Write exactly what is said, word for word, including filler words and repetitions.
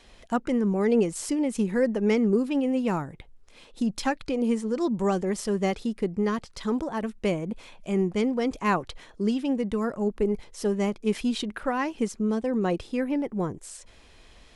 up in the morning as soon as he heard the men moving in the yard. He tucked in his little brother so that he could not tumble out of bed, and then went out, leaving the door open so that if he should cry, his mother might hear him at once.